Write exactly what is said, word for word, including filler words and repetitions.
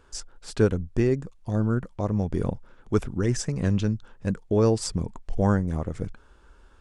stood a big armored automobile with racing engine and oil smoke pouring out of it.